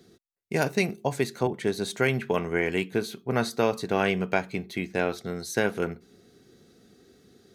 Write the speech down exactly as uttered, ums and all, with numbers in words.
Yeah, I think office culture is a strange one, really, because when I started I E M A back in two thousand seven,